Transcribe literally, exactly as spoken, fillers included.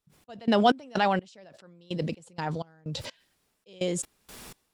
But then the one thing that I wanted to share that for me, the biggest thing I've learned is